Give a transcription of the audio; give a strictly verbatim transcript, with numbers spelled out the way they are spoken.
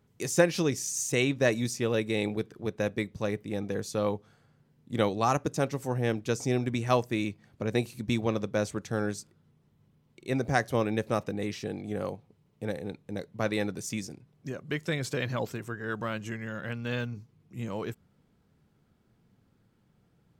essentially saved that U C L A game with, with that big play at the end there. So, you know, a lot of potential for him. Just need him to be healthy, but I think he could be one of the best returners in the Pac twelve and if not the nation, you know, in a, in a, in a, by the end of the season. Yeah, big thing is staying healthy for Gary Bryant Junior And then, you know, if